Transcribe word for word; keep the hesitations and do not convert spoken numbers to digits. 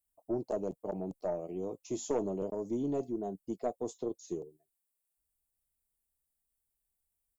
a punta del promontorio ci sono le rovine di un'antica costruzione.